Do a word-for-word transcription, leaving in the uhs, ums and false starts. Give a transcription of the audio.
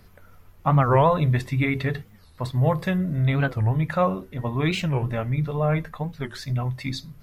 Amaral investigated postmortem neuroanatomical evaluation of the amygdaloid complex in autism.